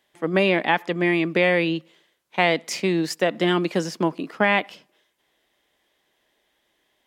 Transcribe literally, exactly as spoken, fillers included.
For mayor, after Marion Barry had to step down because of smoking crack,